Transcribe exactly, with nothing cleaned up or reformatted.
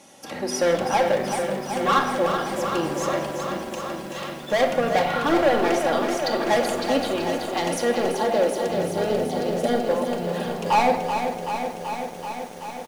who serve others, not who wants being served. Therefore, by humbling ourselves to Christ's teachings and serving others with His ways and example, all, all, all, all